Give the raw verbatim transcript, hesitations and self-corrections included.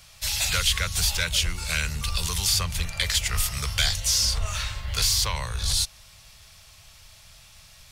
Dutch got the statue and a little something extra from the bats. The SARS.